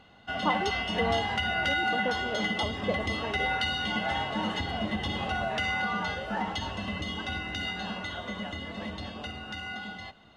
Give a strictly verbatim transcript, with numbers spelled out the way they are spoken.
Quite scared. I was scared of the